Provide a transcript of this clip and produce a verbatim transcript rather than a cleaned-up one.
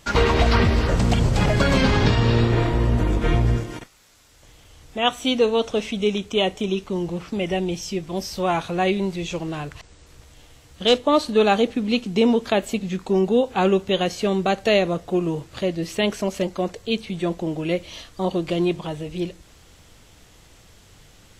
Merci de votre fidélité à Télé Congo. Mesdames, Messieurs, bonsoir. La une du journal. Réponse de la République démocratique du Congo à l'opération Bataille à Bakolo. Près de cinq cent cinquante étudiants congolais ont regagné Brazzaville.